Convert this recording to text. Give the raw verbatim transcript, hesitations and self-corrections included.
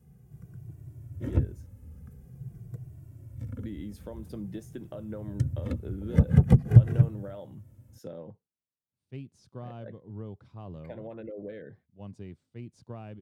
He is. But he's from some distant unknown uh, unknown realm. So, Fate Scribe Rokalo. I kind of want to know where. Once a Fate Scribe